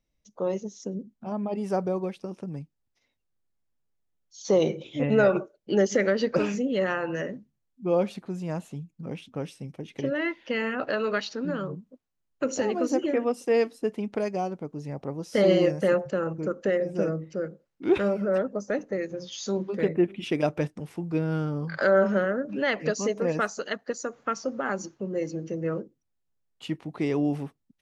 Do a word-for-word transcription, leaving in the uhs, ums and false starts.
coisas assim. A Maria Isabel gosta dela também. Sei. É, Não, nesse negócio de cozinhar, né? gosto de cozinhar, sim. Gosto, gosto sim, pode Que crer. legal. Eu não gosto, não. Uhum. Eu não sei Não, nem mas é porque cozinhar. você, você tem empregada pra cozinhar pra você, Tenho, né? Você tenho tanto, tenho precisa, tanto. Aham, com certeza, nunca super. teve que chegar perto de um fogão. Aham, Não é porque eu sempre Acontece. faço, é porque eu só faço o básico mesmo, entendeu? Tipo o que? Ovo.